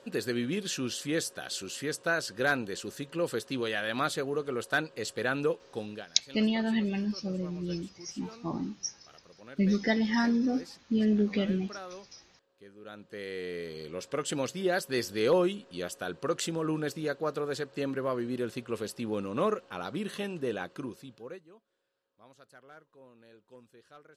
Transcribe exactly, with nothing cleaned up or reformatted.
Antes de vivir sus fiestas, sus fiestas grandes, su ciclo festivo, y además seguro que lo están esperando con ganas. Tenía dos hermanos sobrevivientes más jóvenes, el duque Alejandro y el duque Ernesto. Que durante los próximos días, desde hoy y hasta el próximo lunes día cuatro de septiembre, va a vivir el ciclo festivo en honor a la Virgen de la Cruz, y por ello vamos a charlar con el concejal